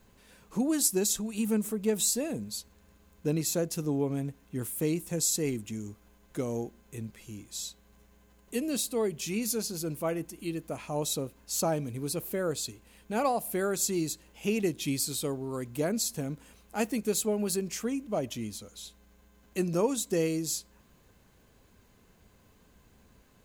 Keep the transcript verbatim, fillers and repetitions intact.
Who is this who even forgives sins?" Then he said to the woman, "Your faith has saved you. Go in peace." In this story, Jesus is invited to eat at the house of Simon. He was a Pharisee. Not all Pharisees hated Jesus or were against him. I think this one was intrigued by Jesus. In those days,